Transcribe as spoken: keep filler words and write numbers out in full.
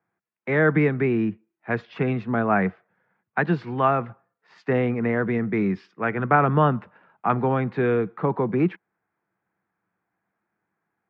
Airbnb has changed my life. I just love staying in Airbnbs. Like in about a month, I'm going to Cocoa Beach.